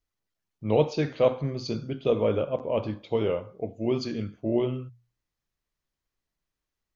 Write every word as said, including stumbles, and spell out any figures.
Nordseekrabben sind mittlerweile abartig teuer, obwohl sie in Polen